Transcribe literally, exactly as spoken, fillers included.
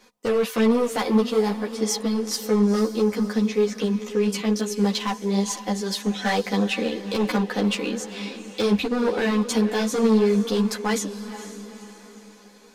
There were findings that indicated that participants from low-income countries gained three times as much happiness as those from high country income countries, and people who earn ten thousand dollars a year gained twice